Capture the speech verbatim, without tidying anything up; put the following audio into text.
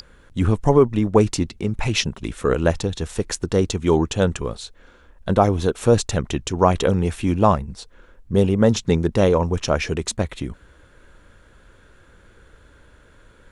You have probably waited impatiently for a letter to fix the date of your return to us, and I was at first tempted to write only a few lines, merely mentioning the day on which I should expect you.